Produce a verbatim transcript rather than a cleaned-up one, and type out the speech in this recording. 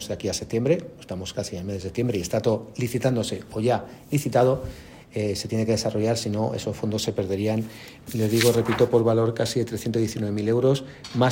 de aquí a septiembre, estamos casi en el mes de septiembre y está todo licitándose o ya licitado, eh, se tiene que desarrollar, si no esos fondos se perderían, les digo, repito, por valor casi de trescientos diecinueve mil euros, más